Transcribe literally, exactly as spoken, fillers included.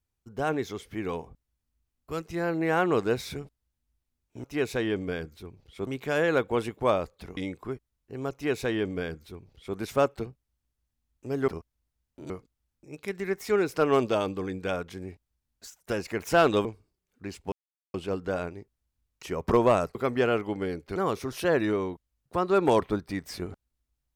Dani sospirò. Quanti anni hanno adesso? Mattia sei e mezzo. So Micaela quasi quattro. Cinque. E Mattia sei e mezzo. Soddisfatto? Meglio. In che direzione stanno andando le indagini? Stai scherzando? Rispose Aldani. Ci ho provato a cambiare argomento. No, sul serio, quando è morto il tizio?